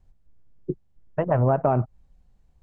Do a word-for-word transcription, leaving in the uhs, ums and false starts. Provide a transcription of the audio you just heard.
แล้วอย่างว่าตอน